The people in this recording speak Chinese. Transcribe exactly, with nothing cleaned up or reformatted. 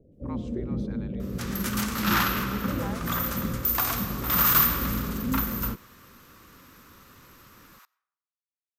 Prosfilos el